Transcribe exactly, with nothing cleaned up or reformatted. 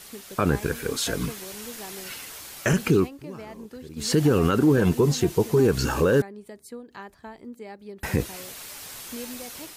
A netrefil jsem. Erkil Pual, který seděl na druhém konci pokoje vzhled,